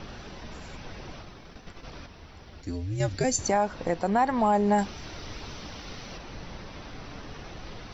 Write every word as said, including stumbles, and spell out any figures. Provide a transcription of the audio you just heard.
Ты у меня в гостях, это нормально.